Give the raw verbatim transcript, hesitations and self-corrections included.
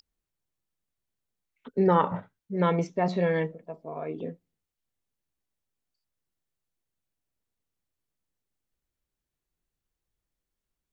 No, no, mi spiace, non è il portafoglio.